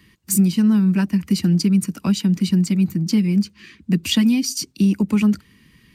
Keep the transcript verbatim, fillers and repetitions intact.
wzniesioną w latach tysiąc dziewięćset ósmym do tysiąc dziewięćset dziewiątego, by przenieść i uporządkować